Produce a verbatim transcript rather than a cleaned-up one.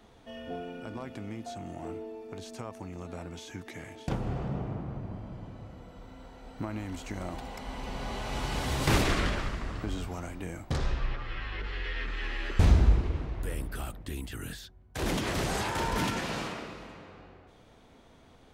I'd like to meet someone, but it's tough when you live out of a suitcase. My name's Joe. This is what I do. Bangkok Dangerous.